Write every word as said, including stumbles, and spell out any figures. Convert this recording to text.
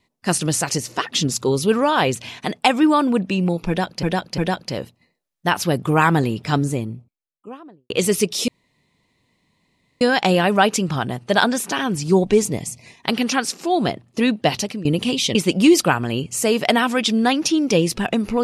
Customer satisfaction scores would rise and everyone would be more productive. productive, productive. That's where Grammarly comes in. Grammarly is a secure A I writing partner that understands your business and can transform it through better communication. That use Grammarly save an average of nineteen days per employee.